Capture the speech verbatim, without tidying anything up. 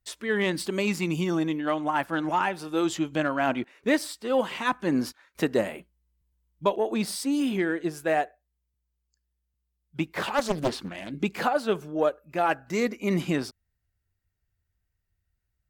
experienced amazing healing in your own life or in lives of those who have been around you. This still happens today. But what we see here is that because of this man, because of what God did in his life,